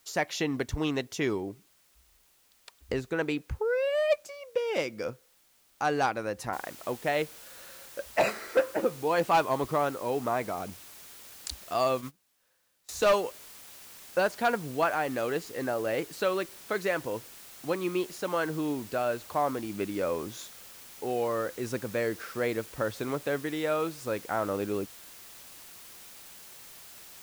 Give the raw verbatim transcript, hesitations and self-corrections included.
section between the two is going to be pretty big a lot of the time, okay? B A five Omicron, oh my god. Um, so, that's kind of what I noticed in L A. So, like, for example, when you meet someone who does comedy videos, or is, like, a very creative person with their videos, like, I don't know, they do, like,